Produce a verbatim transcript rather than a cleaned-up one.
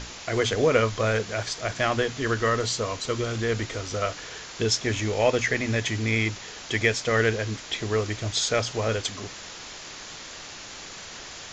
I wish I would have, but I, I found it regardless, so I'm so glad I did, because uh, this gives you all the training that you need to get started and to really become successful at it. It's a